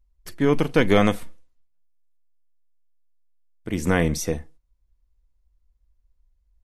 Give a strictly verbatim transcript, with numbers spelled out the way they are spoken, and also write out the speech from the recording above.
Петр Таганов. Признаемся.